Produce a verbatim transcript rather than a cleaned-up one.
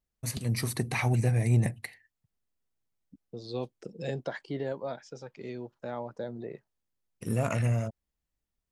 مثلا شفت التحول ده بعينك. بالظبط، انت احكي لي هيبقى احساسك ايه وبتاع وهتعمل ايه. لا انا